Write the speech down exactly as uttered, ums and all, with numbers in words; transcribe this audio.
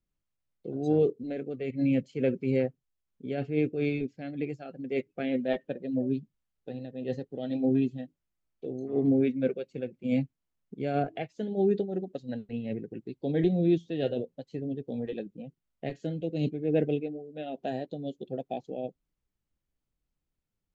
तो अच्छा। वो मेरे को देखनी अच्छी लगती है। या फिर कोई फैमिली के साथ में देख पाए बैठ करके मूवी, कहीं ना कहीं जैसे पुरानी मूवीज हैं तो वो हाँ। मूवीज मेरे को अच्छी लगती हैं। या एक्शन मूवी तो मेरे को पसंद नहीं है बिल्कुल भी, कॉमेडी मूवी उससे ज़्यादा अच्छी तो मुझे कॉमेडी लगती है। एक्शन तो कहीं पे भी अगर बल्कि मूवी में आता है तो मैं उसको थोड़ा पास